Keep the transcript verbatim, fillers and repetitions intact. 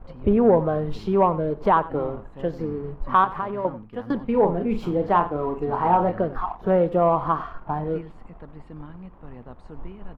比我们希望的价格，就是他他又就是比我们预期的价格，我觉得还要再更好，所以就哈，反正